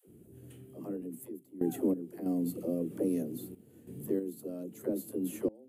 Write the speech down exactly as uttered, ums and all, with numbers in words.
one hundred fifty or two hundred pounds of bands. There's uh, Treston Scholl.